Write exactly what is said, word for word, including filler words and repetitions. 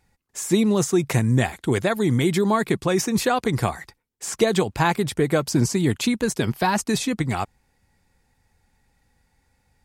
Seamlessly connect with every major marketplace and shopping cart. Schedule package pickups and see your cheapest and fastest shipping options.